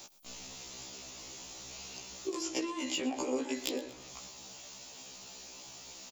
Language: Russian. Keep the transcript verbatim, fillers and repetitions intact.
Быстрее, чем кролики.